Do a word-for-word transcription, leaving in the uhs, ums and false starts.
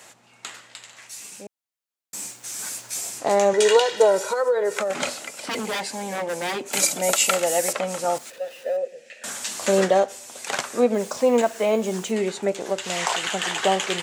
And we let the carburetor parts sit in gasoline overnight just to make sure that everything's all flushed out and cleaned up. We've been cleaning up the engine too, just to make it look nice. There's a bunch of gunk and